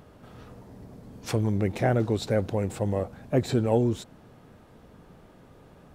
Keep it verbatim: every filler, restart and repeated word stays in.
from a mechanical standpoint, from a X and O's